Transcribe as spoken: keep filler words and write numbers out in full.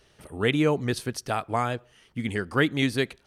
radio misfits dot live. You can hear great music,